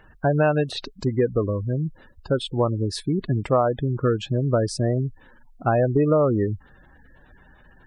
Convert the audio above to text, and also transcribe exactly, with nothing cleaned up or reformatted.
I managed to get below him, touched one of his feet, and tried to encourage him by saying, "I am below you."